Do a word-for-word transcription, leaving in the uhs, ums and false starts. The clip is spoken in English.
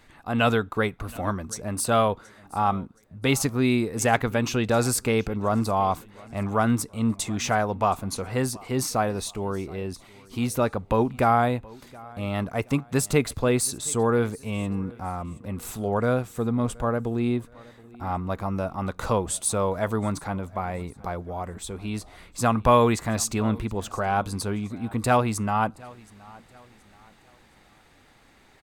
another great performance. And so um, basically Zach eventually does escape and runs off and runs into Shia LaBeouf. And so his his side of the story is he's like a boat guy, and I think this takes place sort of in um, in Florida for the most part, I believe. Um, like on the on the coast, so everyone's kind of by by water. So he's he's on a boat. He's kind of stealing people's crabs, and so you you can tell he's not